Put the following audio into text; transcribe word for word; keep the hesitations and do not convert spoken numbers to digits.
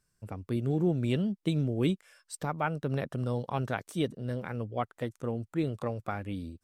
Phạm Pi Nú Rú Miến, Tinh Mũi, Star Ban Tâm Nẹ Tâm Nông On Rạ Chiết, Nâng Ăn Vọt Cách Prông Priêng Krong Paris.